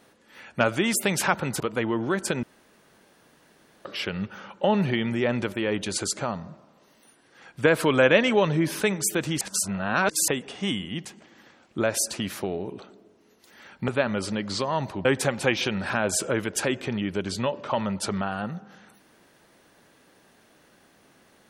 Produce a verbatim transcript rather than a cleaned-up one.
Now these things happened, but they were written on whom the end of the ages has come. Therefore let anyone who thinks that he stands take heed lest he fall. Know them as an example. No temptation has overtaken you that is not common to man.